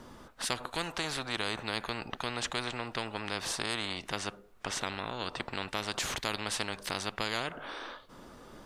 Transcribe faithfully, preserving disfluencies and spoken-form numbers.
Só que quando tens o direito, não é? Quando, quando as coisas não estão como deve ser e estás a passar mal, ou tipo, não estás a desfrutar de uma cena que estás a pagar,